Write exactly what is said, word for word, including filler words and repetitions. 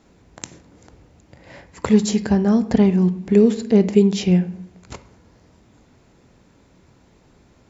включи канал тревел плюс эдвенче